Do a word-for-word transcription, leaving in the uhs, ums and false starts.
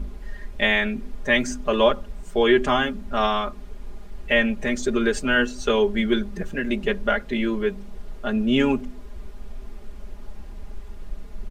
And thanks a lot for your time. Uh, and thanks to the listeners. So we will definitely get back to you with a new